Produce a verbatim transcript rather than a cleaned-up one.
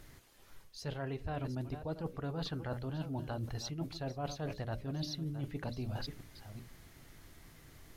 Se realizaron veinticuatro pruebas en ratones mutantes sin observarse alteraciones significativas.